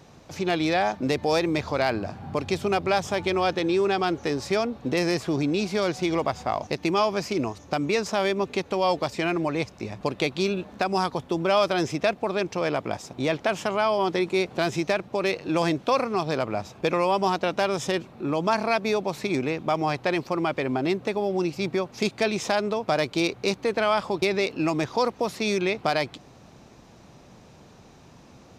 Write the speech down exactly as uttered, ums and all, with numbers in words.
Finalidad de poder mejorarla, porque es una plaza que no ha tenido una mantención desde sus inicios del siglo pasado. Estimados vecinos, también sabemos que esto va a ocasionar molestias, porque aquí estamos acostumbrados a transitar por dentro de la plaza y al estar cerrado vamos a tener que transitar por los entornos de la plaza, pero lo vamos a tratar de hacer lo más rápido posible. Vamos a estar en forma permanente como municipio fiscalizando para que este trabajo quede lo mejor posible para que